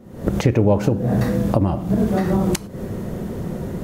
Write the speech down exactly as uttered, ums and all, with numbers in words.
theatre workshop ama